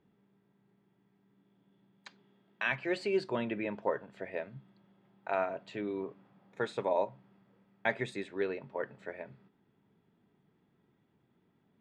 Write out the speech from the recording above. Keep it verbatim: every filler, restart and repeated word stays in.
Accuracy is going to be important for him. Uh, to, first of all, accuracy is really important for him.